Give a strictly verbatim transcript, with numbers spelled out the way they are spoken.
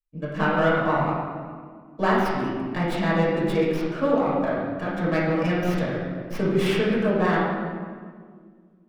The Power of Awe. Last week, I chatted with Jake's co-author, Doctor Michael Amster, so be sure to go back